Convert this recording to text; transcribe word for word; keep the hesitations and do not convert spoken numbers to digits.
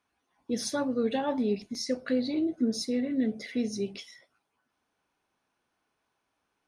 Yessaweḍ ula ad yeg tisuqilin i temsirin n tfizikt.